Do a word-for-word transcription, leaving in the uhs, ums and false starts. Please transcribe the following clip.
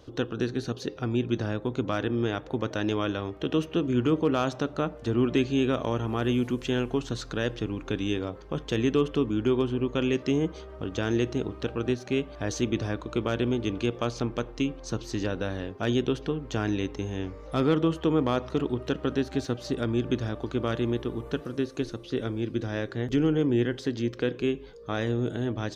उत्तर प्रदेश के सबसे अमीर विधायकों के बारे में मैं आपको बताने वाला हूं। तो दोस्तों वीडियो को लास्ट तक का जरूर देखिएगा और हमारे यूट्यूब चैनल को सब्सक्राइब जरूर करिएगा। और चलिए दोस्तों वीडियो को शुरू कर लेते हैं और जान लेते हैं उत्तर प्रदेश के ऐसे विधायकों के बारे में जिनके पास संपत्ति सबसे ज्यादा है। आइए दोस्तों जान लेते हैं। अगर दोस्तों मैं बात करूँ उत्तर प्रदेश के सबसे अमीर विधायकों के बारे में, तो उत्तर प्रदेश के सबसे अमीर विधायक हैं जिन्होंने मेरठ से जीत करके आए हुए हैं भाजपा